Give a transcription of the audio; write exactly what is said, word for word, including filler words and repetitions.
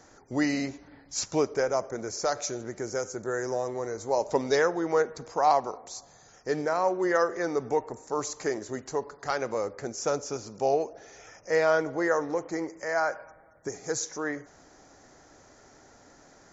We split that up into sections because that's a very long one as well. From there, we went to Proverbs. And now we are in the book of First Kings. We took kind of a consensus vote, and we are looking at the history